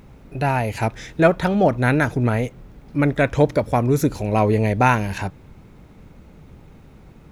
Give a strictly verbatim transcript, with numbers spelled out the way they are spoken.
ได้ครับแล้วทั้งหมดนั้นน่ะคุณไม้มันกระทบกับความรู้สึกของเรายังไงบ้างอะครับ